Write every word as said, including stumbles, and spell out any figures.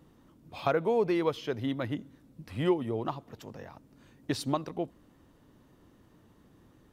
भर्गो देवस्य धीमहि धियो यो नः प्रचोदयात्। इस मंत्र को